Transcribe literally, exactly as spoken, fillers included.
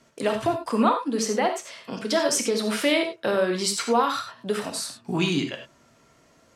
Et leur point commun de ces dates, on peut dire, c'est qu'elles ont fait euh, l'histoire de France. Oui,